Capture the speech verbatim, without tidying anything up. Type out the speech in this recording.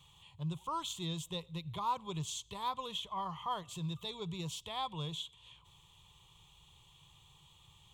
And the first is that, that God would establish our hearts, and that they would be established